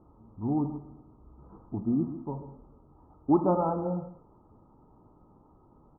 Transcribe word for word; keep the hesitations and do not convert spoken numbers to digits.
blud, ubijstvo, udaranje,